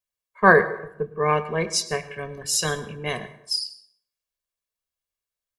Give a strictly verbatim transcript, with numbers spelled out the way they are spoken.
part of the broad light spectrum the Sun emits.